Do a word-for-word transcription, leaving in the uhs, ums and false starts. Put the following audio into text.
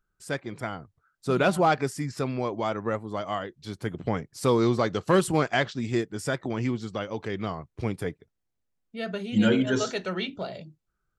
second time. So that's why I could see somewhat why the ref was like, all right, just take a point. So it was like the first one actually hit. The second one, he was just like, okay, no, nah, point taken. Yeah, but he you didn't know, even just... look at the replay.